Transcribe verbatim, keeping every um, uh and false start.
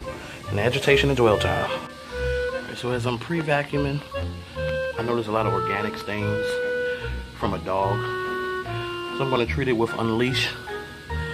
and agitation and dwell time. Right, so as I'm pre-vacuuming, I notice a lot of organic stains from a dog. So I'm gonna treat it with Unleash